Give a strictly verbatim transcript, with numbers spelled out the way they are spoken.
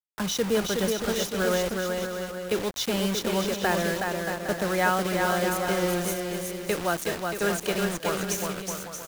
I should be able to just push through it. It will change, it will get better, but the reality was, is it wasn't. It was getting worse.